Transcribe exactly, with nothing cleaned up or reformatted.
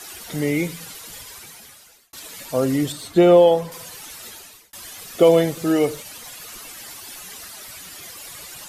me? Are you still going through a